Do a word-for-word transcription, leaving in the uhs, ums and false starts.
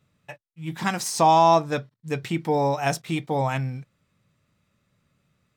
you kind of saw the the people as people, and